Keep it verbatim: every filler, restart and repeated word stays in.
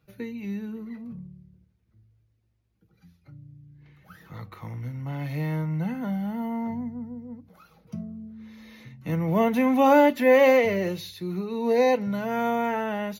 for you. I'll comb in my hand now and wondering what dress to wear now. I